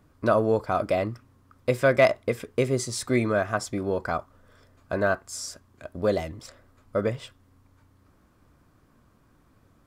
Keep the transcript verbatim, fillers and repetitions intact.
not a walkout again. If I get if if it's a screamer, it has to be walkout, and that's Willems. Rubbish.